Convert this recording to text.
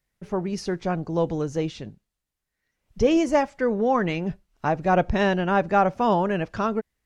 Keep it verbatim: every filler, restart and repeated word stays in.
for research on globalization. Days after warning, I've got a pen and I've got a phone, and if Congress